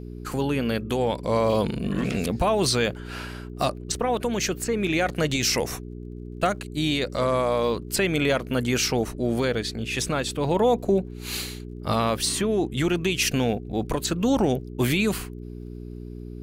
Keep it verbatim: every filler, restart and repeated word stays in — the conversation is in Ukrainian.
хвилини до е, паузи. Справа в тому, що цей мільярд надійшов. Так, і е, цей мільярд надійшов у вересні шістнадцятого року. Е, всю юридичну процедуру вів